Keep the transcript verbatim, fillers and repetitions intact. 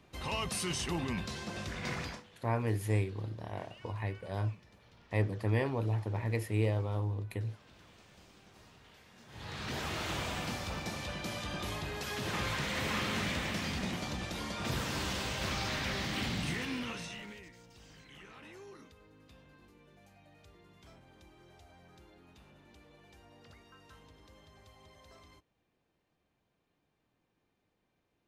عامل ازاي؟ ولا وهيبقى هيبقى تمام ولا هتبقى حاجة سيئة بقى وكده؟